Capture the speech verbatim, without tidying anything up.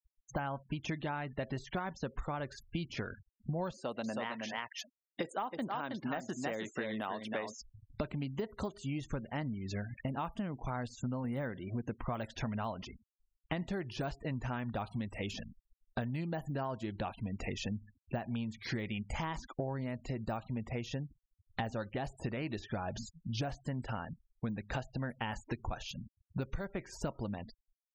style feature guide that describes a product's feature more so than, so an, than action. an action. It's oftentimes, it's oftentimes necessary, necessary for your knowledge base, but can be difficult to use for the end user and often requires familiarity with the product's terminology. Enter just-in-time documentation, a new methodology of documentation that means creating task-oriented documentation, as our guest today describes, just in time when the customer asks the question. The perfect supplement